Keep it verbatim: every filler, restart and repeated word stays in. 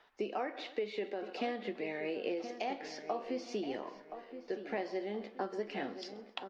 The Archbishop of Canterbury is ex officio the President of the Council.